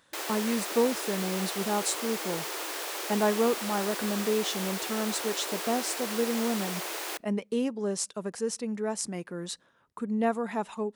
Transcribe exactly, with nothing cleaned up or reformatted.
I used both their names without scruple, and I wrote my recommendation in terms which the best of living women and the ablest of existing dressmakers could never have hoped